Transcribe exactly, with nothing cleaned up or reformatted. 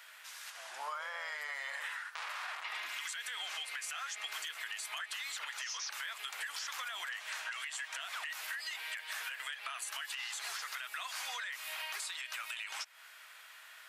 Ouais. Nous interrompons ce message pour vous dire que les Smarties ont été recouverts de pur chocolat au lait. Le résultat est unique. La nouvelle barre Smarties au chocolat blanc ou au lait. Essayez de garder les rouges.